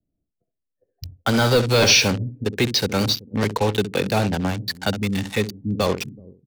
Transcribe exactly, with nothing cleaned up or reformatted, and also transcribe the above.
Another version, "The Pizza Dance", recorded by Dynamite, had been a hit in Belgium.